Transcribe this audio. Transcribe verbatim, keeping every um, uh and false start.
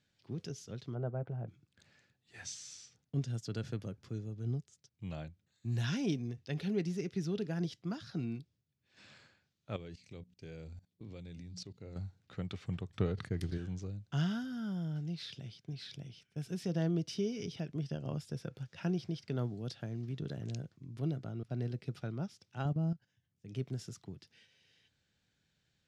Gut, das sollte man dabei bleiben. Yes. Und hast du dafür Backpulver benutzt? Nein. Nein, dann können wir diese Episode gar nicht machen. Aber ich glaube, der Vanillinzucker könnte von Doktor Oetker gewesen sein. Ah, nicht schlecht, nicht schlecht. Das ist ja dein Metier, ich halte mich da raus, deshalb kann ich nicht genau beurteilen, wie du deine wunderbaren Vanillekipferl machst, aber das Ergebnis ist gut.